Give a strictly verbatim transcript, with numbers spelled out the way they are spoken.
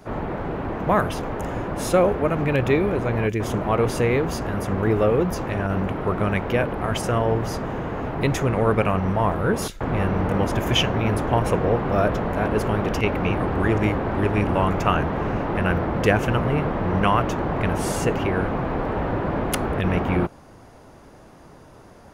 Mars. So what I'm going to do is I'm going to do some autosaves and some reloads, and we're going to get ourselves into an orbit on Mars in the most efficient means possible, but that is going to take me a really, really long time. And I'm definitely not going to sit here and make you